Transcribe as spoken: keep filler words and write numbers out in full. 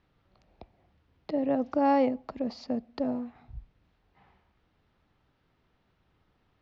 дорогая красота